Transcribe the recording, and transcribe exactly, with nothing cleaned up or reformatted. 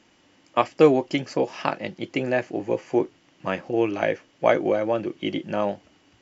after working so hard and eating leftover food my whole life why would I want to eat IT now